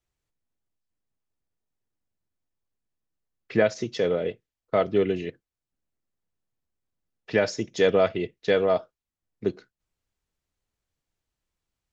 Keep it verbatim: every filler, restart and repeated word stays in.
Plastik cerrahi. Kardiyoloji. Plastik cerrahi. Cerrahlık.